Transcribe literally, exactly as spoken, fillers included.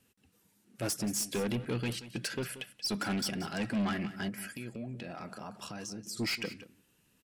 Was den Sturdy-Bericht betrifft, so kann ich einer allgemeinen Einfrierung der Agrarpreise zustimmen.